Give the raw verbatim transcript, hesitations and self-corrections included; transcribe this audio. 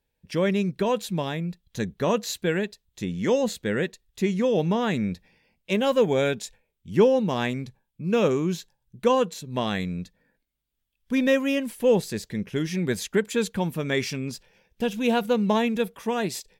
joining God's mind to God's spirit to your spirit to your mind. In other words, your mind knows God's mind. We may reinforce this conclusion with Scripture's confirmations that we have the mind of Christ